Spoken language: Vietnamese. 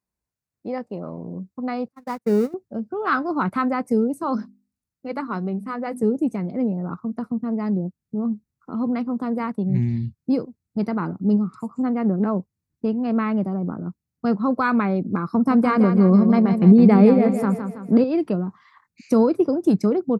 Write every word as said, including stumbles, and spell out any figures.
Ý là, kiểu, "Hôm nay tham gia chứ?" Ừ, lúc nào cũng cứ hỏi "Tham gia chứ?" Xong rồi người ta hỏi mình "Tham gia chứ?" Thì chẳng nhẽ là mình lại bảo "Không, tao không tham gia được", đúng không? "H hôm nay không tham gia" thì Ừm. ví dụ người ta bảo là mình bảo "Không, không tham gia được đâu." Thế ngày mai người ta lại bảo là "Mày hôm qua mày bảo không Không tham tham gia được gia được rồi, rồi hôm nay hôm mày nay phải mày đi phải đi đấy." đấy, Đấy, xong xong xong đấy, kiểu là, chối thì cũng chỉ chối được một